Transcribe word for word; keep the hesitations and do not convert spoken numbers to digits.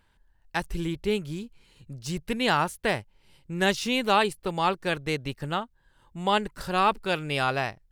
एथलीटें गी जित्तने आस्तै नशें दा इस्तेमाल करदे दिक्खना मन खराब करने आह्‌ला ऐ।